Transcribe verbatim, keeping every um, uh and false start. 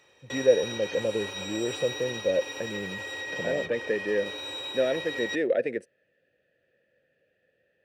do that in like another view or something, but I mean, come I on. don't think they do. No, I don't think they do. I think it's